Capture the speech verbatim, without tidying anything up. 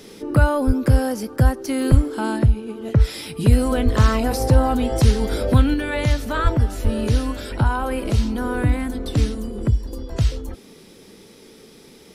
Growing cause it got too hard. You and I are stormy too. Wonder if I'm good for you. Are we ignoring the truth?